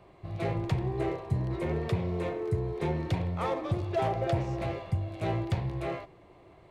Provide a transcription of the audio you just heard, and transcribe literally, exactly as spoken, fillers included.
I'm the toughest.